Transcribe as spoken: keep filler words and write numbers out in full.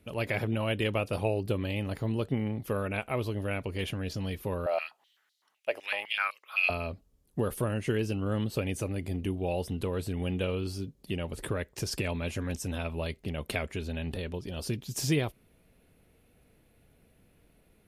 like I have no idea about the whole domain. Like I'm looking for an, I was looking for an application recently for uh, like laying out uh, where furniture is in rooms. So I need something that can do walls and doors and windows, you know, with correct to scale measurements and have like, you know, couches and end tables, you know, so to see how